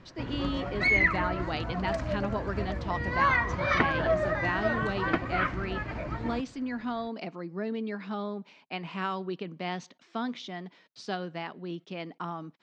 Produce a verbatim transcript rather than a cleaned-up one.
The E is the evaluate, and that's kind of what we're going to talk about today, is evaluating every place in your home, every room in your home, and how we can best function so that we can um,